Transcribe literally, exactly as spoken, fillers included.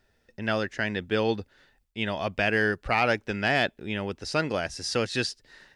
and now they're trying to build, you know, a better product than that, you know, with the sunglasses. So it's just,